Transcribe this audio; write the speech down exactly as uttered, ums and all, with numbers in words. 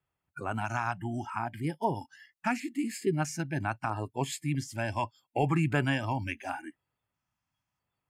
Klana dúhá dvě O. Každý si na sebe natáhl kostým svého oblíbeného Megary.